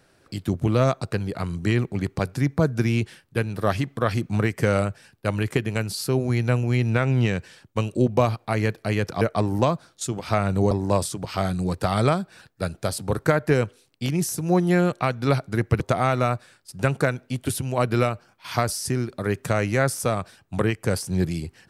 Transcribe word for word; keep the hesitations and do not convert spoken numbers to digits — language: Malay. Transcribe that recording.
Itu pula akan diambil oleh padri-padri dan rahib-rahib mereka, dan mereka dengan sewenang-wenangnya mengubah ayat-ayat Allah Subhanahu Allah Subhanahu wa taala, lantas berkata ini semuanya adalah daripada Ta'ala, sedangkan itu semua adalah hasil rekayasa mereka sendiri.